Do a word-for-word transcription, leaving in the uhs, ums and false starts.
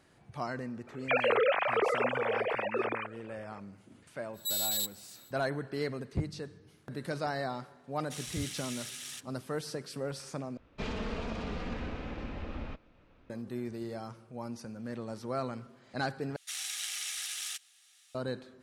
part in between there, but somehow I could never really um, felt that I was that I would be able to teach it, because I uh, wanted to teach on the on the first six verses and on the, and do the uh, ones in the middle as well, and and I've been about it.